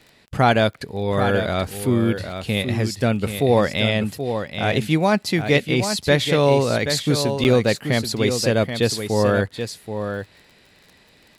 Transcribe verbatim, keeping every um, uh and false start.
product or product uh, food, or, uh, can, food has done before. Has and, done before. and uh, if you want to get uh, a special, get a special uh, exclusive deal uh, that Cramps Away set up just for, just for